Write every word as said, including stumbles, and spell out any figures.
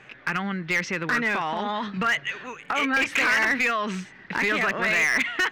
I don't want to dare say the word know, fall, fall, but it, it kind of feels it feels like wear. we're there.